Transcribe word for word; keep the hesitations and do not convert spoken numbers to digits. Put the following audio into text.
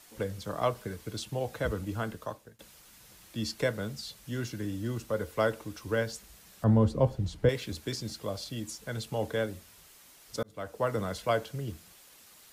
Planes are outfitted with a small cabin behind the cockpit. These cabins, usually used by the flight crew to rest, are most often spacious business class seats and a small galley. Sounds like quite a nice flight to me.